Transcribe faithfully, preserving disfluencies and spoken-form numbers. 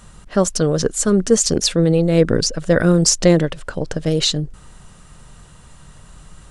Helston was at some distance from any neighbors of their own standard of cultivation.